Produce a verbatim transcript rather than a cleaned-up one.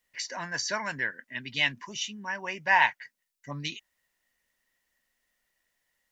on the cylinder and began pushing my way back from the